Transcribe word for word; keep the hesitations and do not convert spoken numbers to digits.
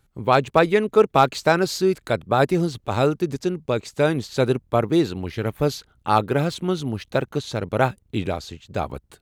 واجپایی ین کٔر پاکستانس سۭتۍ کَتھ باتھِ ہٕنٛز پَہل تہٕ دِژٕن پٲکِستٲنۍ صدر پرویز مُشرَفس آگراہَس منٛز مُشترکہٕ سربراہ اجلاسٕچ دعوت۔